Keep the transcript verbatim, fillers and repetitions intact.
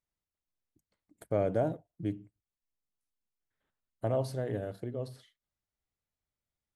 فده بي... انا اسر يعني خريج اسر.